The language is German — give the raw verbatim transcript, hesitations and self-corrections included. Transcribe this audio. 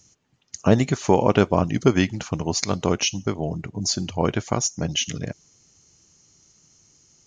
Einige Vororte waren überwiegend von Russlanddeutschen bewohnt und sind heute fast menschenleer.